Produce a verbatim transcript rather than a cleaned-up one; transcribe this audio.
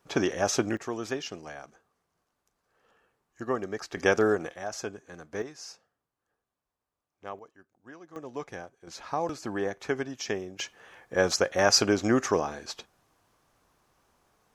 to the acid neutralization lab. You're going to mix together an acid and a base. Now what you're really going to look at is how does the reactivity change as the acid is neutralized.